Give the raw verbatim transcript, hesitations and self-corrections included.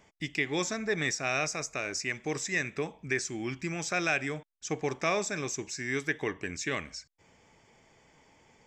y que gozan de mesadas hasta de cien por ciento de su último salario soportados en los subsidios de Colpensiones.